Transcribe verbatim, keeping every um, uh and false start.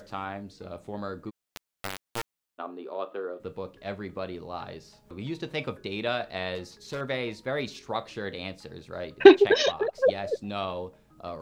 Times, uh, former Google. I'm the author of the book Everybody Lies. We used to think of data as surveys, very structured answers, right? Checkbox, yes, no, uh,